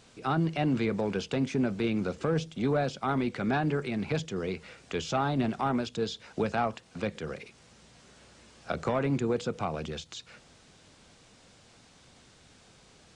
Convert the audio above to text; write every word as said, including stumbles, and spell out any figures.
The unenviable distinction of being the first U S Army commander in history to sign an armistice without victory. According to its apologists,